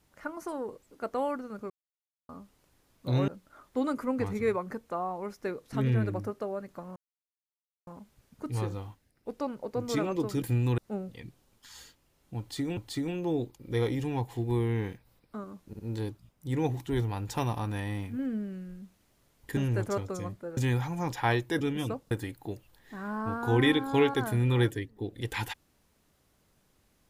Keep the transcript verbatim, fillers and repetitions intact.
향수가 떠오르는 그런 거. 음. 너는 그런 게 맞아. 되게 많겠다. 어렸을 때 자기 전에 음. 막 들었다고 하니까. 어. 그치? 맞아. 어떤 어떤 노래 지금도 좀... 듣는 노래. 어. 어 지금 지금도 내가 이루마 곡을 어. 이제 이루마 곡 중에서 많잖아 안에. 음. 그때 들었던 음악들. 그중에 항상 잘 때 들으면 노래도 있고, 아~ 뭐 거리를 걸을 때 듣는 노래도 있고 이게 다 다.